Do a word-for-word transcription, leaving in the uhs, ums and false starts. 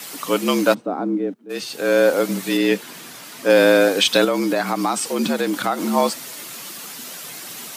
Begründung, dass da angeblich äh, irgendwie äh, Stellung der Hamas unter dem Krankenhaus